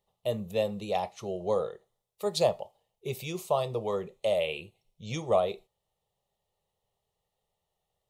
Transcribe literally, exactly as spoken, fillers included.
and then the actual word. For example, if you find the word a, you write